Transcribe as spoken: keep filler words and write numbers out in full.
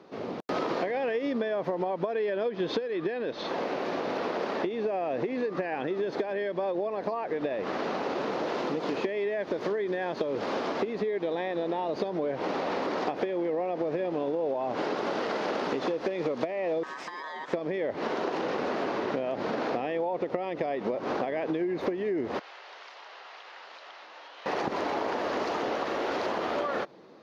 I got an email from our buddy in Ocean City, Dennis. He's uh he's in town. He just got here about one o'clock today. It's a shade after three now, so he's here to land out of somewhere. I feel we'll run up with him in a little while. He said things are bad. Come here. Well, I ain't Walter Cronkite, but I got news for you.